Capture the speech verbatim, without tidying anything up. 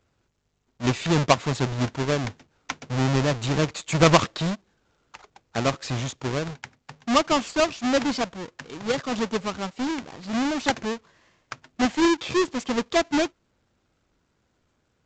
Les filles aiment parfois s'habiller pour elles. Mais on est là direct. Tu vas voir qui? Alors que c'est juste pour elles. Moi, quand je sors, je mets des chapeaux. Et hier, quand j'étais voir un film, bah, j'ai mis mon chapeau. Ma fille crise parce qu'il y avait quatre mecs